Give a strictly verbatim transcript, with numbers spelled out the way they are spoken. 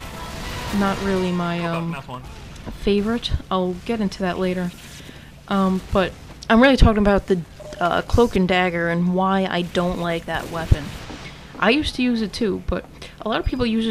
not really my um, favorite. I'll get into that later. Um, but I'm really talking about the uh, Cloak and Dagger and why I don't like that weapon. I used to use it too, but a lot of people use it